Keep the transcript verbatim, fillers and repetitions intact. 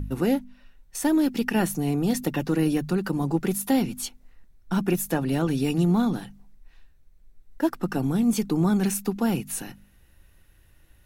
В — самое прекрасное место, которое я только могу представить. А представляла я немало. Как по команде туман расступается.